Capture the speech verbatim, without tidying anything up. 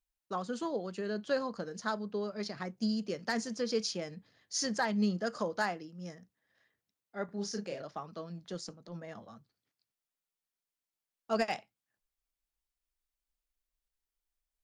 老实说，我觉得最后可能差不多，而且还低一点，但是这些钱是在你的口袋里面，而不是给了房东你就什么都没有了。OK。